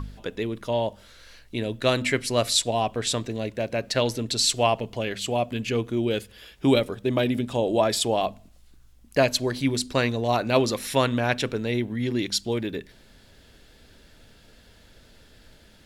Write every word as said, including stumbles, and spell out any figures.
But they would call, you know, gun trips left swap or something like that. That tells them to swap a player, swap Njoku with whoever. They might even call it Y swap. That's where he was playing a lot, and that was a fun matchup, and they really exploited it.